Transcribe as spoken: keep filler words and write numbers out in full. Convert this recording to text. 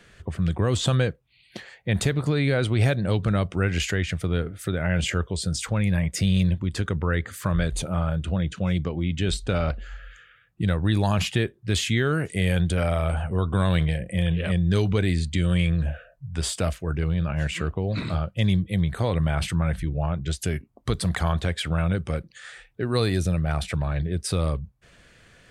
from the Growth Summit. And typically, you guys, we hadn't opened up registration for the for the Iron Circle since twenty nineteen. We took a break from it uh, in twenty twenty, but we just uh, you know relaunched it this year, and uh, we're growing it. And yeah. and nobody's doing the stuff we're doing in the Iron Circle. Uh, any, I mean, call it a mastermind if you want, just to put some context around it. But it really isn't a mastermind. It's a